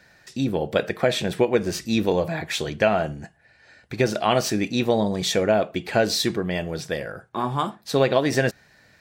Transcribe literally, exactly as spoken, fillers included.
evil. But the question is, what would this evil have actually done? Because honestly, the evil only showed up because Superman was there. Uh-huh. So like all these innocent...